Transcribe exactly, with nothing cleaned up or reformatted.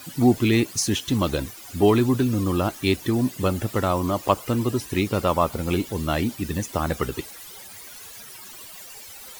വൂപ്പിലെ സൃഷ്ടി മഗൻ ബോളിവുഡിൽ നിന്നുള്ള ഏറ്റവും ബന്ധപ്പെടാവുന്ന പത്തൊൻപത് സ്ത്രീ കഥാപാത്രങ്ങളിൽ ഒന്നായി ഇതിനെ സ്ഥാനപ്പെടുത്തി.